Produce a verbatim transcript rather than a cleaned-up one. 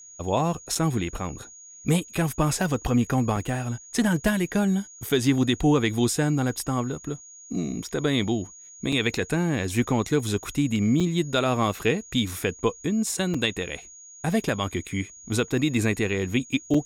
avoir sans vous les prendre. Mais quand vous pensez à votre premier compte bancaire, tu sais, dans le temps à l'école, là, vous faisiez vos dépôts avec vos scènes dans la petite enveloppe. Là. Hum, c'était bien beau. Mais avec le temps, à ce vieux compte-là vous a coûté des milliers de dollars en frais, puis vous ne faites pas une scène d'intérêt. Avec la Banque Q, vous obtenez des intérêts élevés et aucun